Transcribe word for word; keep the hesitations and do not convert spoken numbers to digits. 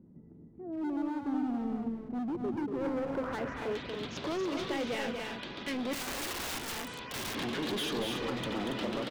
Local high school, sekolah saja, and this.